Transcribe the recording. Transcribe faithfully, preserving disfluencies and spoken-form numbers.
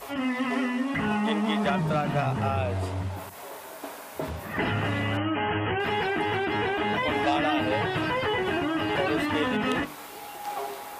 इनकी यात्रा का आज बड़ा है और उसके लिए